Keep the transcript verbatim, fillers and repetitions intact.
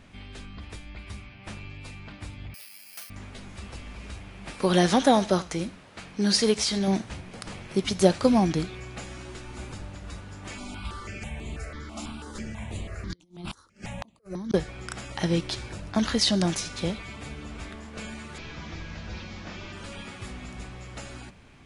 Pour la vente à emporter, nous sélectionnons les pizzas commandées. Avec impression d'un ticket.